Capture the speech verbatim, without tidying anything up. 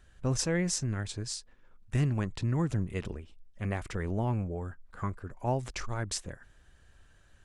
Belisarius and Narses then went to northern Italy, and after a long war, conquered all the tribes there.